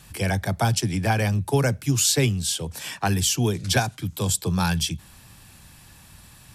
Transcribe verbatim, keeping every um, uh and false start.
che era capace di dare ancora più senso alle sue già piuttosto magiche